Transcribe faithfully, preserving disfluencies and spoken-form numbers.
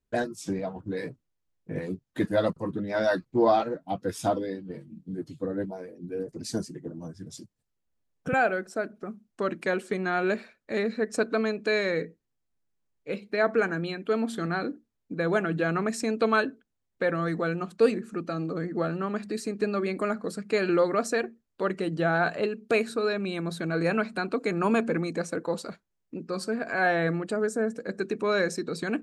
chance, digamos, de, eh, que te da la oportunidad de actuar a pesar de, de, de tu problema de, de depresión, si le queremos decir así. Claro, exacto, porque al final es, es exactamente este aplanamiento emocional de, bueno, ya no me siento mal, pero igual no estoy disfrutando, igual no me estoy sintiendo bien con las cosas que logro hacer, porque ya el peso de mi emocionalidad no es tanto que no me permite hacer cosas. Entonces, eh, muchas veces este, este tipo de situaciones